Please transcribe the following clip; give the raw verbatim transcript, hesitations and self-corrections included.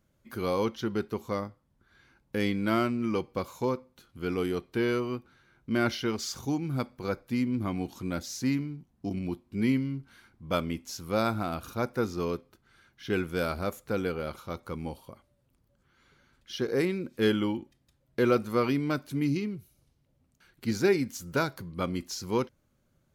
קראות שבתוכה אינן לא פחות ולא יותר מאשר סכום הפרטים המוכנסים ומותנים במצווה האחת הזאת של ואהבת לרעך כמוך. שאין אלו אלא דברים מתמיהים, כי זה יצדק במצוות